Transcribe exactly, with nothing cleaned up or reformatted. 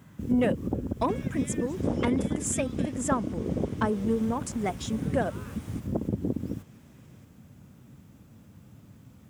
No, on principle and for the sake of example, I will not let you go.